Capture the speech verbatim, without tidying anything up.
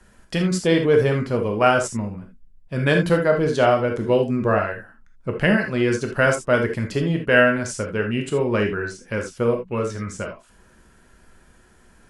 Tim stayed with him till the last moment, and then took up his job at the Golden Briar, apparently as depressed by the continued barrenness of their mutual labors as Philip was himself.